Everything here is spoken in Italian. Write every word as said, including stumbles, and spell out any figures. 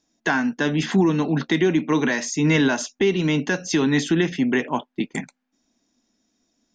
settanta vi furono ulteriori progressi nella sperimentazione sulle fibre ottiche.